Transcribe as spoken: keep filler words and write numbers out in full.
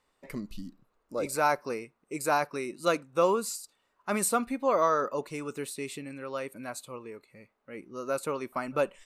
compete. Like exactly, exactly. Like those. I mean, some people are okay with their station in their life, and that's totally okay, right? That's totally fine. But